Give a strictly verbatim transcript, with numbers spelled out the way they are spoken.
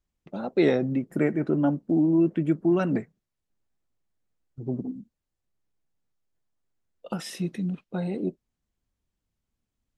Apa ya di Create itu enam puluh tujuh puluhan-an deh. Aku belum. Oh, Siti Nurbaya itu.